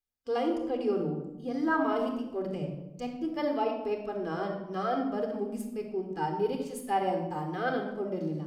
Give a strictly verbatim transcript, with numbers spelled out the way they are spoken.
Client ಕಡೆಯೋರು ಎಲ್ಲ ಮಾಹಿತಿ ಕೊಡದೆ ಟೆಕ್ನಿಕಲ್ ವೈಟ್ ಪೇಪರ್ನ ನಾನ್ ಬರೆದು ಮುಗಿಸ್ಬೇಕು ಅಂತ ನಿರೀಕ್ಷಿಸ್ತಾರೆ ಅಂತ ನಾನ್ ಅನ್ಕೊಂಡಿರ್ಲಿಲ್ಲ.